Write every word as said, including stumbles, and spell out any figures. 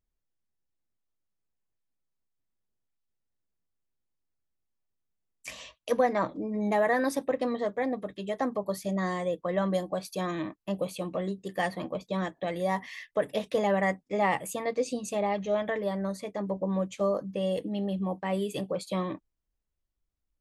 Eh, Bueno, mm, la verdad no sé por qué me sorprendo, porque yo tampoco sé nada de Colombia en cuestión, en cuestión políticas o en cuestión actualidad, porque es que la verdad, la, siéndote sincera, yo en realidad no sé tampoco mucho de mi mismo país en cuestión.